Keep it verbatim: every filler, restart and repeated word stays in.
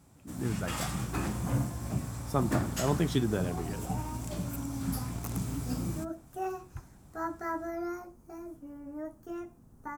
It was like that. Sometimes. I don't think she did that every year, though.